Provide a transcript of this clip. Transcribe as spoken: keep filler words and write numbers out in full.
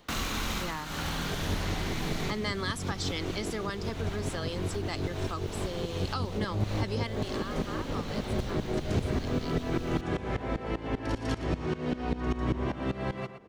Yeah. And then last question, is there one type of resiliency that you're focusing? Oh, no. Have you had any aha moments?